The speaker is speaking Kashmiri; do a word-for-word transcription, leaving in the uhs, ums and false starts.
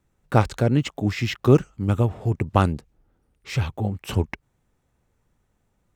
کتھ کرنٕچ کوٗشِش کٔر مے گو ہوٹ بند، شاہ گوم ژھوٹ۔